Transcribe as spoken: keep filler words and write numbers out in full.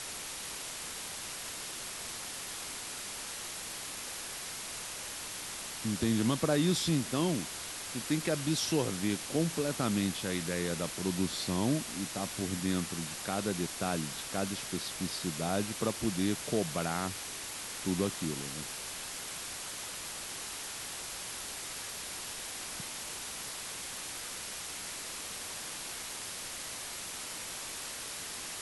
Entendi. Mas para isso, então, tu tem que absorver completamente a ideia da produção e estar por dentro de cada detalhe, de cada especificidade para poder cobrar tudo aquilo, né?